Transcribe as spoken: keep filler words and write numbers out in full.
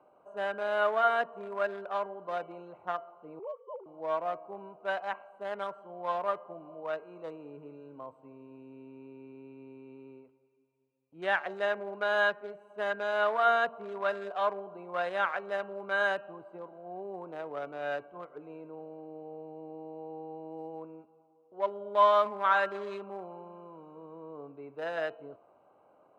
السماوات والأرض بالحق وصوركم فأحسن صوركم وإليه المصير يعلم ما في السماوات والأرض ويعلم ما تسرون وما تعلنون والله عليم بذات الصدور